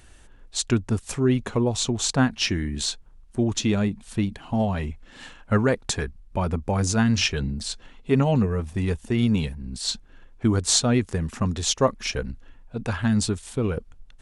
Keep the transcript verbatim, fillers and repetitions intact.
stood the three colossal statues, forty-eight feet high, erected by the Byzantines in honour of the Athenians, who had saved them from destruction at the hands of Philip.